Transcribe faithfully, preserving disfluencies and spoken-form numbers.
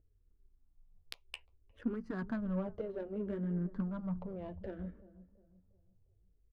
Kimwe kya kabiri waateeza igana nootunga makumi ataano.